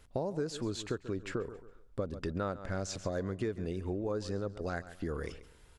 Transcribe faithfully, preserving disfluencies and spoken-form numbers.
All this was strictly true, but it did not pacify McGivney, who was in a black fury.